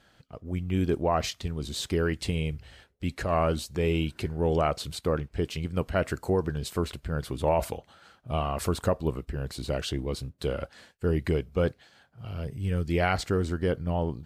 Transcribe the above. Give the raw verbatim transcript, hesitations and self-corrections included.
Uh, we knew that Washington was a scary team because they can roll out some starting pitching, even though Patrick Corbin in his first appearance was awful. Uh, first couple of appearances actually wasn't uh, very good. But, uh, you know, the Astros are getting all